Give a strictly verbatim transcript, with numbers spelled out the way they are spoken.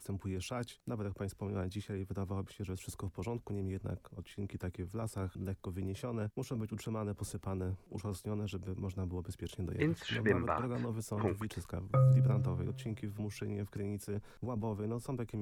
występuje szać. Nawet jak pani wspomniała dzisiaj, wydawałoby się, że jest wszystko w porządku, niemniej jednak odcinki takie w lasach, lekko wyniesione, muszą być utrzymane, posypane, uszlacnione, żeby można było bezpiecznie dojechać. No, nawet droga Nowy Sącz, Wilczyska, w Librantowej, odcinki w Muszynie, w Krynicy, w Łabowej, no są takie